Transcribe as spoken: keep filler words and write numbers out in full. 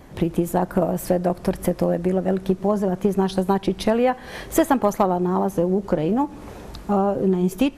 pritisak sve doktorce, to je bilo veliki poziv, a ti znaš šta znači ćelija. Sve sam poslala nalaze u Ukrajinu na institut.